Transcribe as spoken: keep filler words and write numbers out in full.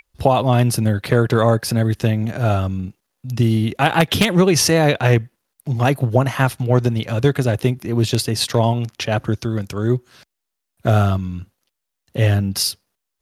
plot lines and their character arcs and everything. Um, the I, I can't really say I, I like one half more than the other because I think it was just a strong chapter through and through. Um, and